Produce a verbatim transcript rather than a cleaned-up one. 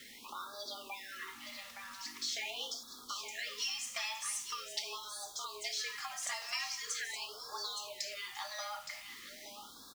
Golden brown. Golden brown shade. And I use this on the foundation concept most of the time when I'm doing a look.